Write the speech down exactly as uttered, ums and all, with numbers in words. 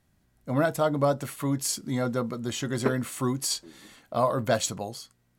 And we're not talking about the fruits, you know, the, the sugars are in fruits uh, or vegetables.